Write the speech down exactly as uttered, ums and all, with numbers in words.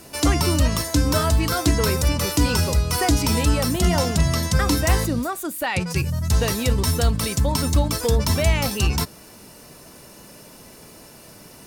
oito um nove nove dois cinco cinco sete seis seis um. Acesse o nosso site danilo sample ponto com ponto br.